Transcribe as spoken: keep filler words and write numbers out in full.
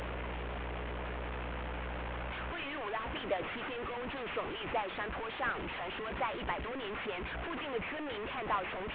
的七天宫正耸立在山坡上，传说在一百多年前，附近的村民看到从